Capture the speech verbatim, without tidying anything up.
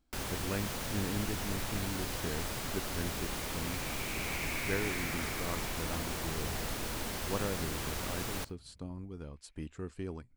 At length, in indignation and despair, the prince exclaimed, "Verily these gods that I adore, what are they but idols of stone without speech or feeling?